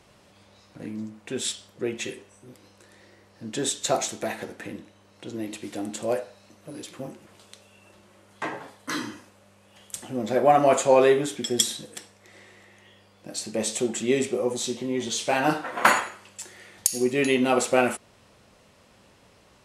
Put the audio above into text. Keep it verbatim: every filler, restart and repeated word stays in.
You just reach it and just touch the back of the pin. Doesn't need to be done tight at this point. I'm going to take one of my tie levers because that's the best tool to use, but obviously you can use a spanner. We do need another spanner.